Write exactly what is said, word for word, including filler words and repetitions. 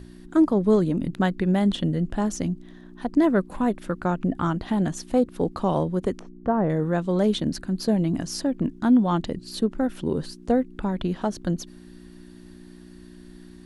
Uncle William, it might be mentioned in passing, had never quite forgotten Aunt Hannah's fateful call with its dire revelations concerning a certain unwanted, superfluous third-party husband's